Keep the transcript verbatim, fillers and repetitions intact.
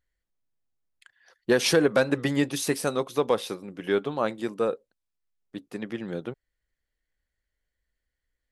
Ya şöyle, ben de bin yedi yüz seksen dokuzda başladığını biliyordum. Hangi yılda bittiğini bilmiyordum.